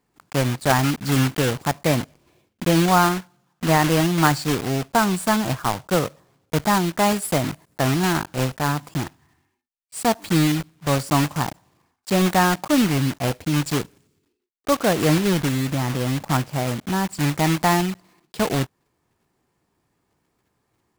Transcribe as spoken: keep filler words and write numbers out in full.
健全人格发展。另外，抓铃嘛是有放松的效果，会当改善肠仔的絞痛、舌片无爽快，增加困眠的品质。不过，杨幼儿抓铃看起来哪真简单，却有